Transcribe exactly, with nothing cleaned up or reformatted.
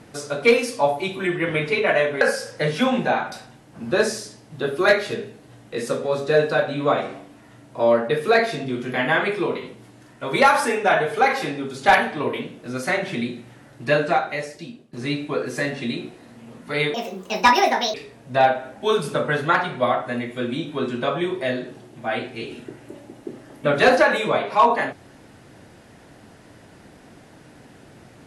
A case of equilibrium maintained at every. Let's assume that this deflection is suppose delta dy, or deflection due to dynamic loading. Now we have seen that deflection due to static loading is essentially delta st is equal essentially if, if, if W is the weight that pulls the prismatic bar, then it will be equal to W L by A. Now delta dy, how can